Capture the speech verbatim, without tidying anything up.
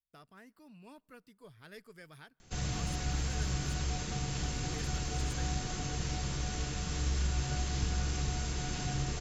तपाईको म प्रतिको हालैको व्यवहार